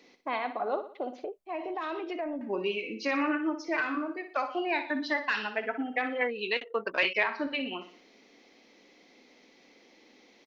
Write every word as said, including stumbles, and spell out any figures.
হ্যাঁ, বলো, শুনছি। হ্যাঁ, কিন্তু আমি যেটা আমি বলি, যেমন হচ্ছে আমাদের তখনই একটা বিষয় কান্না পায় যখন এটা আমরা রিলেট করতে পারি যে আসলে মন